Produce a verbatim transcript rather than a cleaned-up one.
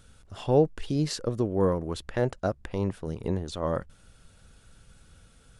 The whole peace of the world was pent up painfully in his heart.